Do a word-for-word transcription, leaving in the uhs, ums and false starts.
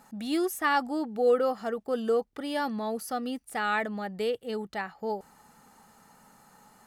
ब्युसागू बोडोहरूको लोकप्रिय मौसमी चाडमध्ये एउटा हो।